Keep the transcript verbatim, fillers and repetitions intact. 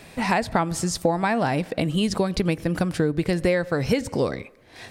has promises for my life, and he's going to make them come true because they are for his glory.